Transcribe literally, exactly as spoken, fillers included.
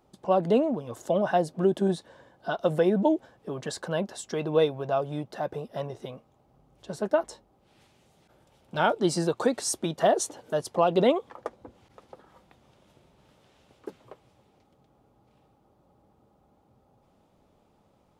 plugged in, when your phone has Bluetooth uh, available, it will just connect straight away without you tapping anything. Just like that. Now, this is a quick speed test. Let's plug it in.